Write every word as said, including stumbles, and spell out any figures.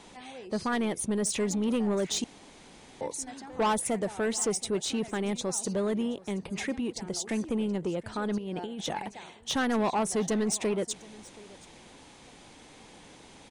The finance ministers' meeting will achieve goals. Ross said the first is to achieve financial stability and contribute to the strengthening of the economy in Asia. China will also demonstrate its